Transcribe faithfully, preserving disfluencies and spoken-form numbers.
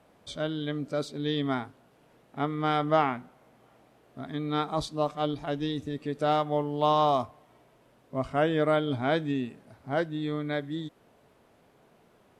وسلم تسليما. أما بعد، فإن أصدق الحديث كتاب الله، وخير الهدي هدي نبي